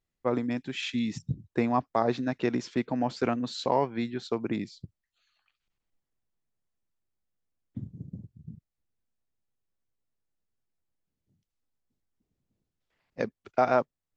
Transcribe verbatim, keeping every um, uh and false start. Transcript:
o alimento X. Tem uma página que eles ficam mostrando só vídeo sobre isso. É, a-